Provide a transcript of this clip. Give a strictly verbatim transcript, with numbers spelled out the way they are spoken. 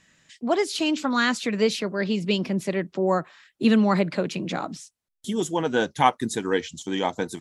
What has changed from last year to this year where he's being considered for even more head coaching jobs? He was one of the top considerations for the offensive